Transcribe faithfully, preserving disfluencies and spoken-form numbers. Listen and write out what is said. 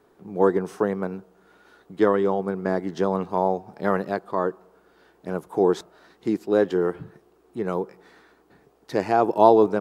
Morgan Freeman, Gary Oldman, Maggie Gyllenhaal, Aaron Eckhart, and of course Heath Ledger. You know, to have all of them